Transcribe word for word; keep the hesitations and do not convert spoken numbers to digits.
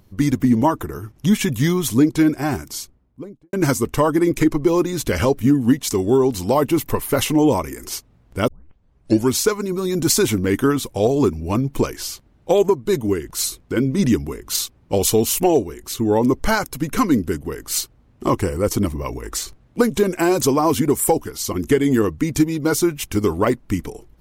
B two B marketer, you should use LinkedIn ads. LinkedIn has the targeting capabilities to help you reach the world's largest professional audience. That's over seventy million decision makers all in one place. All the big wigs and medium wigs. Also small wigs who are on the path to becoming big wigs. Okay, that's enough about wigs. LinkedIn ads allows you to focus on getting your B two B message to the right people.